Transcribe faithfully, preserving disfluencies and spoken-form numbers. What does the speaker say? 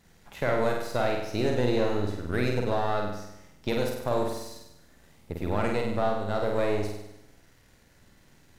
to our website, see the videos, read the blogs, give us posts. If you want to get involved in other ways,